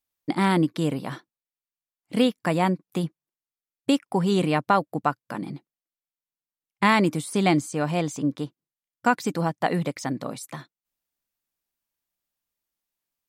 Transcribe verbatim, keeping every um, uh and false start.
Äänikirja. Riikka Jäntti. Pikkuhiiri ja paukkupakkanen. Äänitys Silensio Helsinki. kaksituhattayhdeksäntoista.